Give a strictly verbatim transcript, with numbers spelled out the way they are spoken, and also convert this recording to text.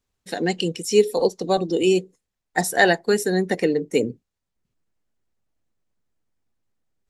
في اماكن كتير، فقلت برضو ايه، اسالك. كويس ان انت كلمتني.